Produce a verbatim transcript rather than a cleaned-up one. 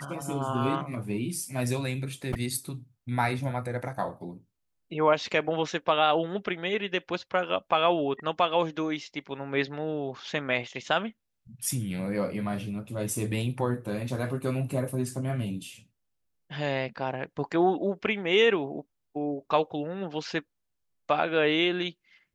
para ser os dois de Ah, uma vez, mas eu lembro de ter visto mais de uma matéria para cálculo. eu acho que é bom você pagar um primeiro e depois pagar, pagar o outro. Não pagar os dois, tipo, no mesmo semestre, sabe? Sim, eu, eu imagino que vai ser bem importante, até porque eu não quero fazer isso com a minha mente. É, cara, porque o, o primeiro, o, o cálculo um você paga ele.